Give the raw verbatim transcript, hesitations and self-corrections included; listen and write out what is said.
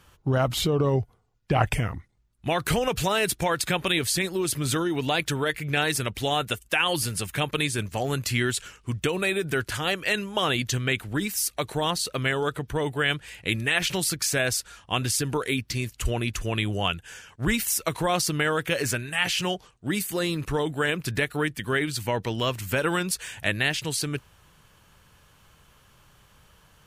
rapsodo dot com. Marcone Appliance Parts Company of Saint Louis, Missouri would like to recognize and applaud the thousands of companies and volunteers who donated their time and money to make Wreaths Across America program a national success on December eighteenth, twenty twenty-one. Wreaths Across America is a national wreath-laying program to decorate the graves of our beloved veterans at National Cemetery.